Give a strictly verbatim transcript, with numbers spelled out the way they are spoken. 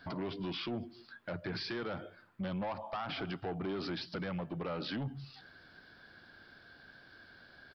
Mato Grosso do Sul é a terceira menor taxa de pobreza extrema do Brasil.